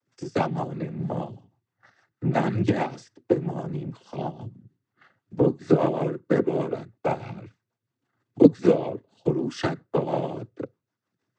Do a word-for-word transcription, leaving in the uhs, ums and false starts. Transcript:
زمان ما ننگ است بمانیم خام. بگذار ببارد برف، بگذار خروشد باد،